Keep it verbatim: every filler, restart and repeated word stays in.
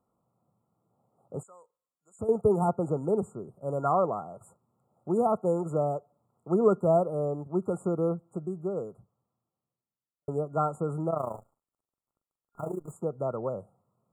And so the same thing happens in ministry and in our lives. We have things that we look at and we consider to be good. And yet God says, no, I need to step that away.